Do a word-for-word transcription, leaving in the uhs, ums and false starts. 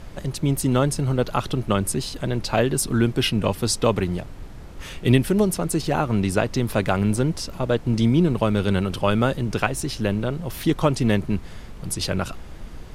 entmint sie neunzehnhundertachtundneunzig einen Teil des olympischen Dorfes Dobrinja. In den fünfundzwanzig Jahren, die seitdem vergangen sind, arbeiten die Minenräumerinnen und Räumer in dreißig Ländern auf vier Kontinenten und sichern nach